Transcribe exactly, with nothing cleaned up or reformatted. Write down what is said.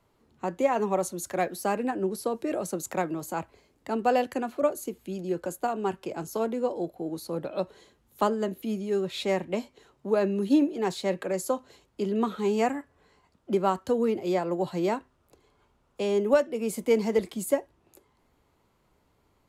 haddii aadan hore subscribe u saarina nagu soo bir oo subscribe noo saar gambaleelkana furo si video kasta markii aan soo dhigo oo kuugu soo dhaco fadlan videoga share dheh waa muhiim inaad share garayso ilmahan yar dhibaato weyn ayaa lagu hayaa een waad dhageysateen hadalkiisa